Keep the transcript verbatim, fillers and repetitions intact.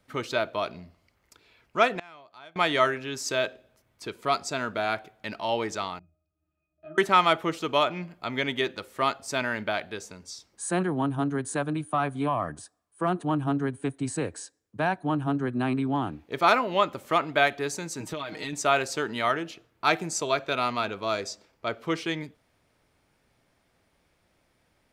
push that button. Right now, I have my yardages set to front, center, back, and always on. Every time I push the button, I'm gonna get the front, center, and back distance. Center one hundred seventy-five yards, front one hundred fifty-six, back one hundred ninety-one. If I don't want the front and back distance until I'm inside a certain yardage, I can select that on my device by pushing